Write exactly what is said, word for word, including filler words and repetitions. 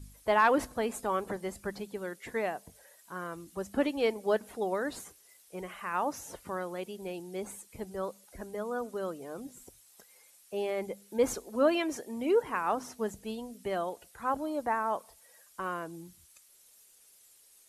that I was placed on for this particular trip um, was putting in wood floors in a house for a lady named Miss Camilla, Camilla Williams. And Miss Williams' new house was being built probably about um,